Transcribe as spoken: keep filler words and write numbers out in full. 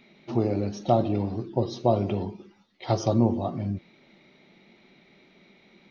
Fue al Estadio Osvaldo Casanova en